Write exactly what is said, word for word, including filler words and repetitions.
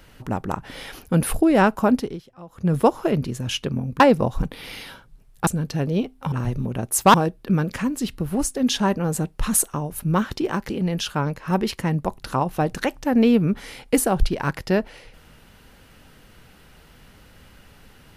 bla bla. Und früher konnte ich auch eine Woche in dieser Stimmung, drei Wochen, als Nathalie bleiben oder zwei. Man kann sich bewusst entscheiden und man sagt, pass auf, mach die Akte in den Schrank, habe ich keinen Bock drauf, weil direkt daneben ist auch die Akte,